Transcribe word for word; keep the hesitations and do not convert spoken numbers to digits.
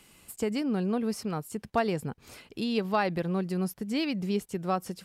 один ноль ноль восемнадцать. Это полезно. И Viber ноль девяносто девять двести двадцать